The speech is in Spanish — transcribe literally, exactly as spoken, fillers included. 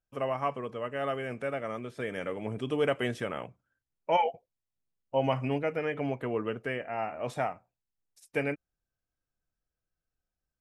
trabajar, pero te va a quedar la vida entera ganando ese dinero, como si tú te hubieras pensionado. O, o más nunca tener como que volverte a, o sea, tener